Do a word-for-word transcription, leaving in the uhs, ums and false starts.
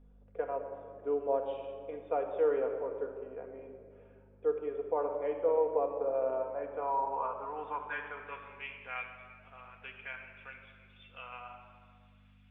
cannot do much inside Syria for Turkey. I mean, Turkey is a part of NATO, but uh, NATO, uh, the rules of NATO doesn't mean that uh, they can, for instance, uh,